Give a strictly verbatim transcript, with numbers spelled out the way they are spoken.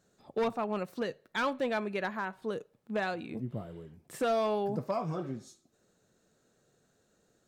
or if I want to flip. I don't think I'm gonna get a high flip value. You probably wouldn't. So the five hundreds,